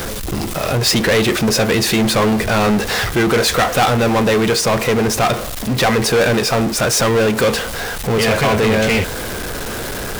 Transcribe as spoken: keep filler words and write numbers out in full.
a Secret Agent from the seventies theme song, and we were going to scrap that, and then one day we just all came in and started jamming to it, and it sounded, started to sound really good when we yeah, took all the uh,